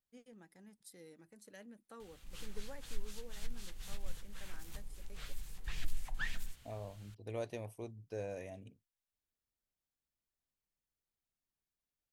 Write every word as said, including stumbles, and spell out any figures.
ليه ما كانتش ما كانش العلم اتطور، لكن دلوقتي وهو العلم متطور انت ما عندكش حجة. اه انت دلوقتي المفروض آه، يعني